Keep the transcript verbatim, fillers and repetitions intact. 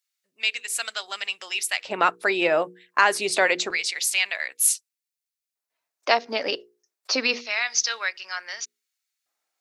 maybe the, some of the limiting beliefs that came up for you as you started to raise your standards? Definitely. To be fair, I'm still working on this.